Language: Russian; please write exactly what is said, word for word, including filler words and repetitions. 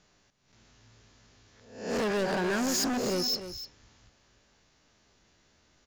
тв каналы смотреть